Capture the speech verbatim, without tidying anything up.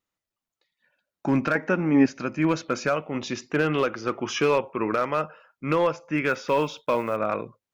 Contracte administratiu especial consistent en l'execució del programa No estigues sols pel Nadal.